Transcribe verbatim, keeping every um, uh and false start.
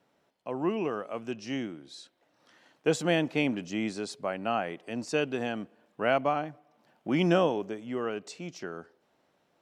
a ruler of the Jews. This man came to Jesus by night and said to him, Rabbi, we know that you are a teacher